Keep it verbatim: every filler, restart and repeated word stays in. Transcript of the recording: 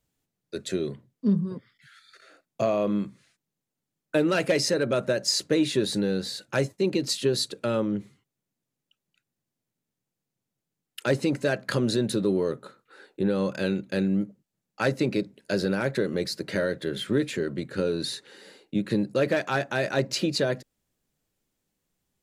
the two. Mm-hmm. Um, and like I said about that spaciousness, I think it's just, um, I think that comes into the work, you know, and, and I think it, as an actor, it makes the characters richer because you can, like I, I, I teach acting.